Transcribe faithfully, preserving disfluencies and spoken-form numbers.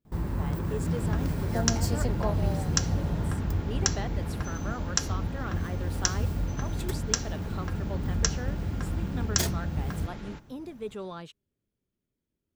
너무 짖을 거고. Need a bed that's firmer or softer on either side? Helps you sleep at a comfortable temperature. Sleep Number smart beds let you individualize